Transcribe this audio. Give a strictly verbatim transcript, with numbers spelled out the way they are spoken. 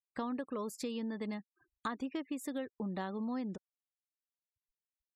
Account close ചെയ്യുന്നതിന് അധിക ഫീസുകൾ ഉണ്ടാകുമോ എന്തോ.